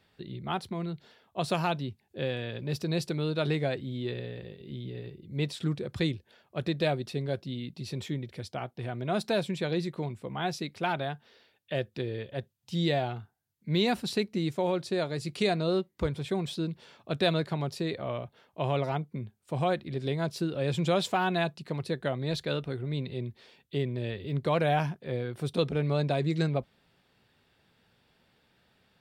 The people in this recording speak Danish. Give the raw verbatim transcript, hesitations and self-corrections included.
i marts måned, og så har de øh, næste næste møde, der ligger i, øh, i øh, midt-slut april, og det er der, vi tænker, de, de sandsynligt kan starte det her. Men også der, synes jeg, risikoen for mig at se klart er, at, øh, at de er mere forsigtige i forhold til at risikere noget på inflationssiden, og dermed kommer til at, at holde renten for højt i lidt længere tid. Og jeg synes også, faren er, at de kommer til at gøre mere skade på økonomien, end, end, end godt er, øh, forstået på den måde, end der i virkeligheden var.